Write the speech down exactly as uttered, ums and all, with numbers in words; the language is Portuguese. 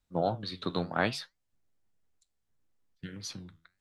nomes e tudo mais. Sim, sim.